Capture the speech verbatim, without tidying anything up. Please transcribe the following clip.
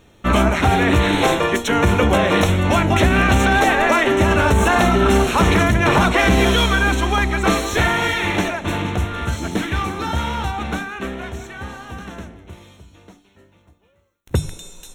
But honey, you turned away. What can I say? What can I say? How can you, how can you do me this way? 'Cause I'm chained to your love and affection.